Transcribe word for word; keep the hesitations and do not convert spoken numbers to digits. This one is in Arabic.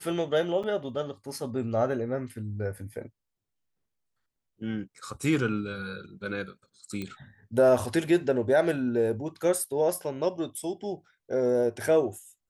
فيلم ابراهيم الابيض، وده اللي اغتصب ابن عادل امام في ال- في الفيلم. مم. خطير ال- البني ادم ده خطير. ده خطير جدا، وبيعمل بودكاست، هو اصلا نبرة صوته آه، تخوف.